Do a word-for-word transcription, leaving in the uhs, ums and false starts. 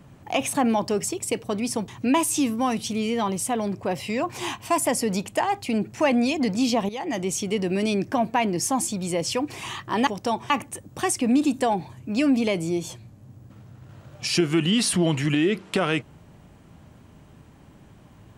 extrêmement toxiques. Ces produits sont massivement utilisés dans les salons de coiffure. Face à ce diktat, une poignée de Nigérianes a décidé de mener une campagne de sensibilisation. Un pourtant acte presque militant. Guillaume Villadier. Cheveux lisses ou ondulés, carrés.